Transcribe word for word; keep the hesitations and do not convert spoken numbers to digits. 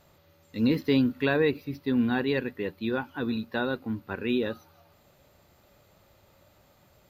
En este enclave existe un área recreativa habilitada con parrillas.